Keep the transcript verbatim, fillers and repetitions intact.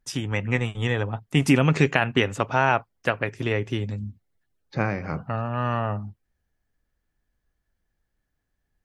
ฉี่เหม็นกันอย่างนี้เลยเหรอวะจริงๆแล้วมันคือการเปลี่ยนสภาพจากแบคทีเรียอีกทีหนึ่งใช่ครับอ่า